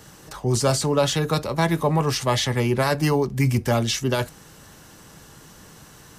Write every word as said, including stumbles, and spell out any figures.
Hozzászólásaikat várjuk a Marosvásárhelyi Rádió digitális világ